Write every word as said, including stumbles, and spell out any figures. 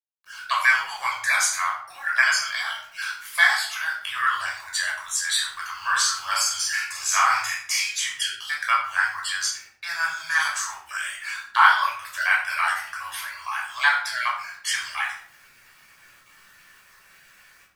Available on desktop or as an app. Fast-track your language acquisition with immersive lessons designed to teach you to pick up languages in a natural way. I love the fact that I can go from my laptop to my